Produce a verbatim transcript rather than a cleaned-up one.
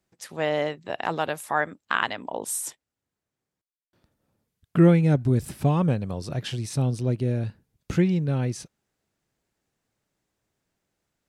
with a lot of farm animals. Growing up with farm animals actually sounds like a pretty nice